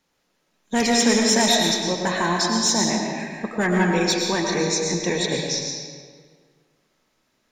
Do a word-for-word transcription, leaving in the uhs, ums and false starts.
Legislative sessions of both the House and Senate occur on Mondays, Wednesdays, and Thursdays.